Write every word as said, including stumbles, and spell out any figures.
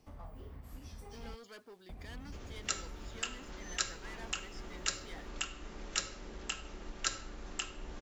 Los republicanos tienen opciones en la carrera presidencial.